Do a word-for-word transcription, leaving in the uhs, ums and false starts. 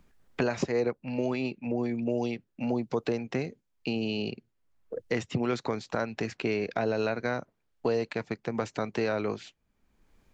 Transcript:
placer muy, muy, muy, muy potente y estímulos constantes que a la larga puede que afecten bastante a los